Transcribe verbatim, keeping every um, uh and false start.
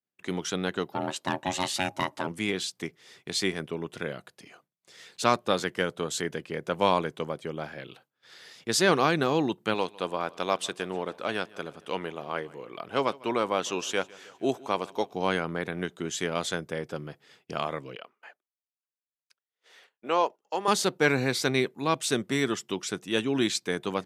tutkimuksen näkökulmasta on viesti ja siihen tullut reaktio. Saattaa se kertoa siitäkin, että vaalit ovat jo lähellä. Ja se on aina ollut pelottavaa, että lapset ja nuoret ajattelevat omilla aivoillaan. He ovat tulevaisuus ja uhkaavat koko ajan meidän nykyisiä asenteitamme ja arvojamme. No, omassa perheessäni lapsen piirustukset ja julisteet ovat